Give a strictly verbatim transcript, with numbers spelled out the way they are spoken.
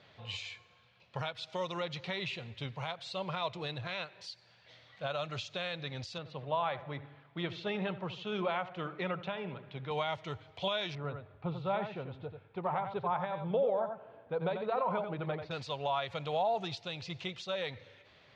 perhaps further education, to perhaps somehow to enhance that understanding and sense of life. We, we have seen him pursue after entertainment, to go after pleasure and possessions, to, to perhaps if I have more, that maybe that'll help me to make sense of life. And to all these things, he keeps saying,